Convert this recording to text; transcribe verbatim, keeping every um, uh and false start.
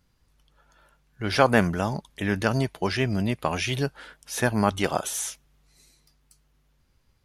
Le Jardin blanc est le dernier projet mené par Gilles Sermadiras.